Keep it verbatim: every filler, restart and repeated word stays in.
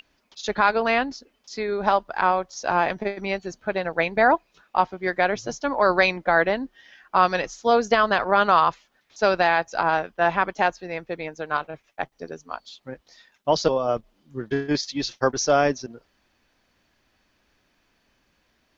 Chicagoland, to help out uh, amphibians, is put in a rain barrel off of your gutter system, or a rain garden, um, and it slows down that runoff so that uh, the habitats for the amphibians are not affected as much. Right. Also, uh, reduced use of herbicides and